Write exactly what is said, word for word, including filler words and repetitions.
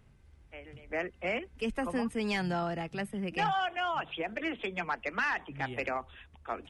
El nivel, ¿eh? ¿Qué estás ¿Cómo? enseñando ahora? ¿Clases de qué? No, no, siempre enseño matemáticas, Bien. pero